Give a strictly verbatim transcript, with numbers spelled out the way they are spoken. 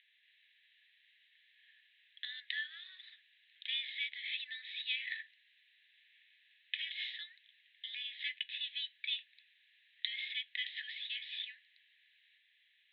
En dehors des aides financières, quelles sont les activités de cette association ?